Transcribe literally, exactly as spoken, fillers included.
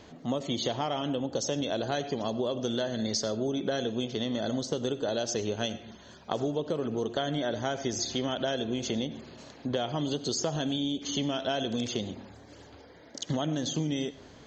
mafi shahara wanda muka sani al-Hakim Abu Abdullah an-Nisaburi dalibin shi ne mai al-Mustadrak ala Sahihain, Abubakar al-Burqani al-Hafiz shi ma dalibin shi ne, da Hamzatu Sahami shi ma dalibin shi ne. Wannan sune